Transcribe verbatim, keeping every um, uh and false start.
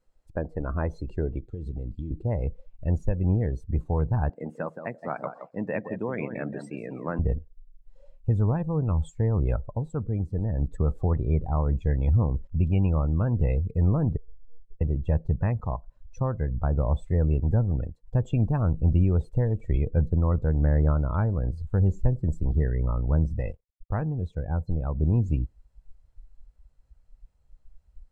spent in a high-security prison in the U K, and seven years before that in self-exile in the Ecuadorian embassy in London. His arrival in Australia also brings an end to a forty-eight hour journey home, beginning on Monday in London, a jet to Bangkok, chartered by the Australian government, touching down in the U S territory of the Northern Mariana Islands for his sentencing hearing on Wednesday. Prime Minister Anthony Albanese